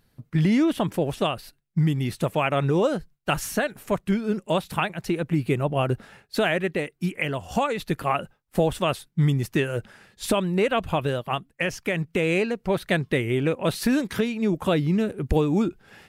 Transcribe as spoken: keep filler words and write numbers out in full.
blive som forsvarsminister, for er der noget, der sandt for dyden også trænger til at blive genoprettet, så er det da i allerhøjeste grad Forsvarsministeriet, som netop har været ramt af skandale på skandale, og siden krigen i Ukraine brød ud,